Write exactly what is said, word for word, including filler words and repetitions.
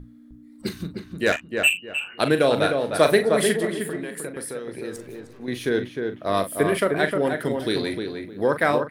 Yeah, yeah, yeah. I'm into all, that. all that. So I think what so we, I think should what we should do for the next episode is, is we should uh, finish uh, up Act One completely, completely, work out